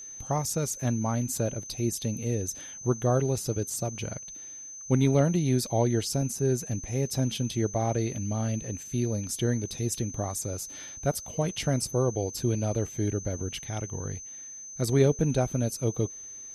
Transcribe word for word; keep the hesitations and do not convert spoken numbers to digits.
process and mindset of tasting is, regardless of its subject. When you learn to use all your senses and pay attention to your body and mind and feelings during the tasting process, that's quite transferable to another food or beverage category. As we open Definite's Oko